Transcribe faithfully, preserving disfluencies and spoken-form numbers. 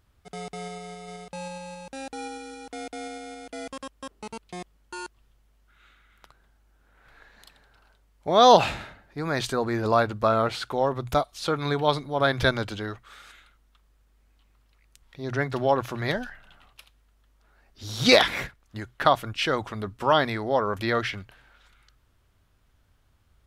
Well, you may still be delighted by our score, but that certainly wasn't what I intended to do. Can you drink the water from here? Yuck! You cough and choke from the briny water of the ocean.